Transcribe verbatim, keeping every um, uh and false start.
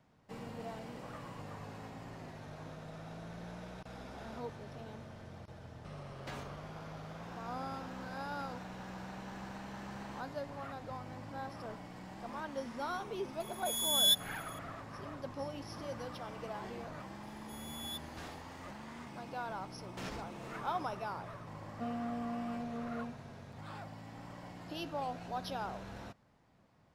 I hope we can. Oh no. Why is everyone not going any faster? Come on, the zombies, make a fight for it. Even the police too, they're trying to get out of here. My god, officer. Oh my god. People, watch out.